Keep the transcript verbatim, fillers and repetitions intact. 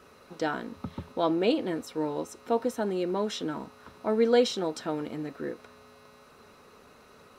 done, while maintenance roles focus on the emotional or relational tone in the group.